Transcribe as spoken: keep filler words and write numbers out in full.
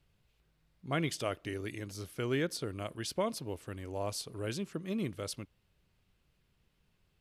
Mining Stock Daily and its affiliates are not responsible for any loss arising from any investment.